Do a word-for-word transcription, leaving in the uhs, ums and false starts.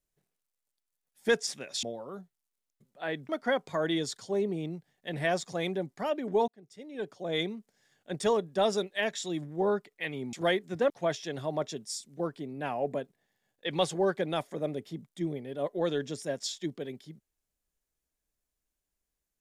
fits this more. The Democrat Party is claiming and has claimed and probably will continue to claim until it doesn't actually work anymore, right? The Democrats question how much it's working now, but it must work enough for them to keep doing it, or they're just that stupid and keep